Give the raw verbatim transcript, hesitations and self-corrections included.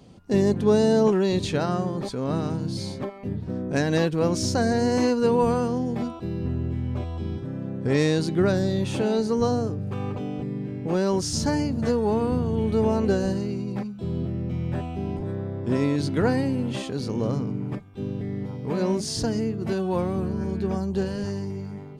It will reach out to us, and it will save the world. His gracious love will save the world one day. His gracious love will save the world one day.